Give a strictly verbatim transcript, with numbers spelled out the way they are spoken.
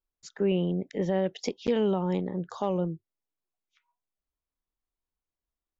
screen is at a particular line and column.